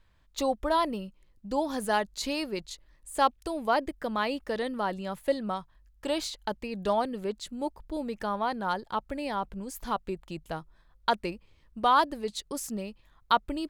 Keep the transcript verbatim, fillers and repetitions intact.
ਚੋਪੜਾ ਨੇ ਦੋ ਹਜ਼ਾਰ ਛੇ ਵਿੱਚ ਸਭ ਤੋਂ ਵੱਧ ਕਮਾਈ ਕਰਨ ਵਾਲੀਆਂ ਫਿਲਮਾਂ ਕ੍ਰਿਸ਼ ਅਤੇ ਡੌਨ ਵਿੱਚ ਮੁੱਖ ਭੂਮਿਕਾਵਾਂ ਨਾਲ ਆਪਣੇ ਆਪ ਨੂੰ ਸਥਾਪਿਤ ਕੀਤਾ ਅਤੇ ਬਾਅਦ ਵਿੱਚ ਉਸ ਨੇ ਆਪਣੀ